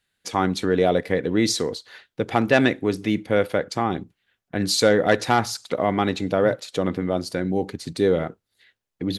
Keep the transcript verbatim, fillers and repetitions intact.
time to really allocate the resource. The pandemic was the perfect time. And so I tasked our managing director, Jonathan Van Stone Walker, to do it. It was